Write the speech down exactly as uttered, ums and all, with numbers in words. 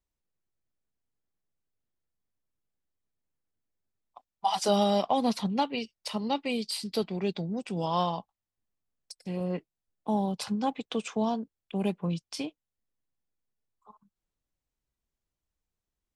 맞아. 어, 나 잔나비, 잔나비 진짜 노래 너무 좋아. 그, 어, 잔나비 또 좋아하는 노래 뭐 있지?